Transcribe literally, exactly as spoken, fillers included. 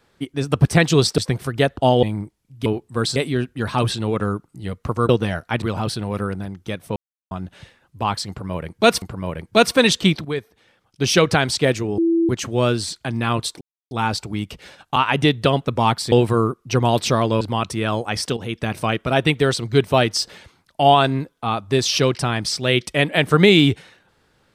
the potential is still think forget all go versus get your, your house in order, you know, proverbial there. I'd real house in order and then get focused on boxing promoting. Let's promoting. Let's finish, Keith, with the Showtime schedule, which was announced last week. Uh, I did dump the boxing over Jermall Charlo, Montiel. I still hate that fight, but I think there are some good fights on uh, this Showtime slate. And and for me,